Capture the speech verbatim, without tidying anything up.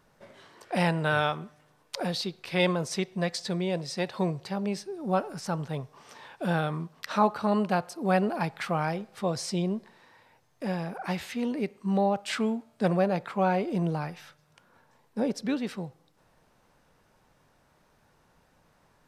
And um, uh, she came and sit next to me and she said, Hung, tell me what, something. Um, how come that when I cry for a scene, uh, I feel it more true than when I cry in life? No, it's beautiful.